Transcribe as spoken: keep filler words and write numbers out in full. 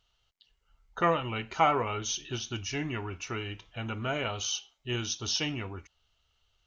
Currently, Kairos is the junior retreat and Emmaus is the senior retreat.